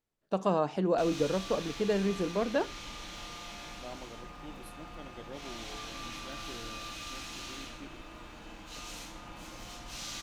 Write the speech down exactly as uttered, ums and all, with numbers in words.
طاقة حلوة قوي، جربته قبل كده الريزل بار ده؟ لا ما جربتوش، بس ممكن اجربه. انا سمعت ناس بتقول كتير.